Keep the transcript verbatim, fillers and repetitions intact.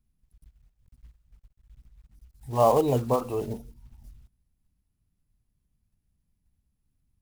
وهقول لك برضو.